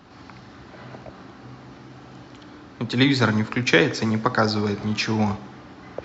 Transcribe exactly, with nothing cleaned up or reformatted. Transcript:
телевизор не включается, не показывает ничего.